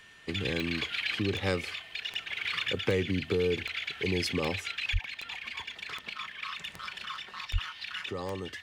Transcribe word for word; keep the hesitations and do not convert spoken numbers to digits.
and he would have a baby bird in his mouth, drown it,